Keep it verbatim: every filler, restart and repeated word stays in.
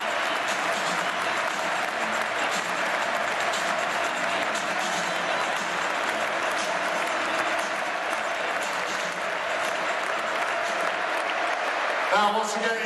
Now, once again,